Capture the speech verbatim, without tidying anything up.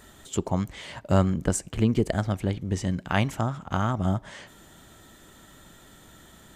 zu kommen. Ähm, das klingt jetzt erstmal vielleicht ein bisschen einfach, aber